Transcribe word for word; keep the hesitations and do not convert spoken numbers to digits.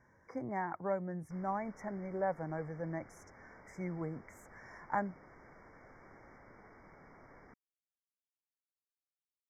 Looking at Romans nine, ten and eleven over the next few weeks. And